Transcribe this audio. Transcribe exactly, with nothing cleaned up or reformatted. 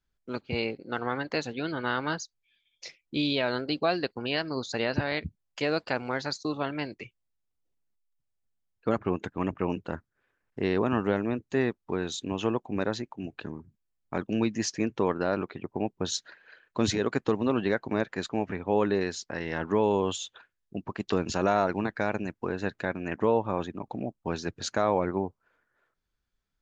lo que normalmente desayuno, nada más. Y hablando igual de comida, me gustaría saber qué es lo que almuerzas tú usualmente. Qué buena pregunta, qué buena pregunta. Eh, bueno, realmente, pues no solo comer así como que algo muy distinto, ¿verdad? Lo que yo como, pues considero que todo el mundo lo llega a comer, que es como frijoles, eh, arroz, un poquito de ensalada, alguna carne, puede ser carne roja o si no, como pues de pescado o algo